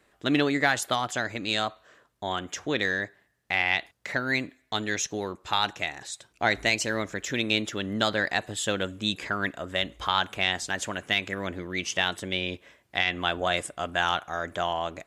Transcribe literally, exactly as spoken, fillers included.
Let me know what your guys' thoughts are. Hit me up on Twitter at current underscore podcast. All right, thanks everyone for tuning in to another episode of the Current Event Podcast. And I just want to thank everyone who reached out to me and my wife about our dog